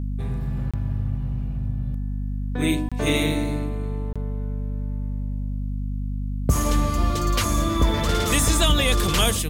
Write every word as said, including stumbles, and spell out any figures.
We here. This is only a commercial.